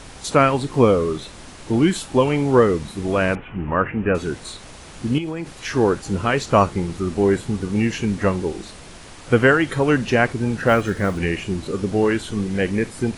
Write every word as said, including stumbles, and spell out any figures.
Styles of clothes. The loose flowing robes of the lads from the Martian deserts. The knee-length shorts and high stockings of the boys from the Venusian jungles. The vari-colored jacket and trouser combinations of the boys from the magnificent